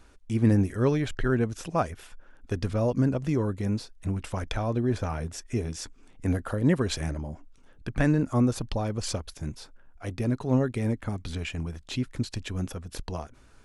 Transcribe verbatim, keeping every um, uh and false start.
Even in the earliest period of its life, the development of the organs in which vitality resides is, in the carnivorous animal, dependent on the supply of a substance, identical in organic composition with the chief constituents of its blood.